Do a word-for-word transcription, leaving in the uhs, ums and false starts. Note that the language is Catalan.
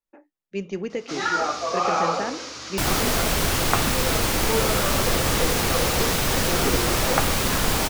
vint-i-vuit equips, representant vint-i-sis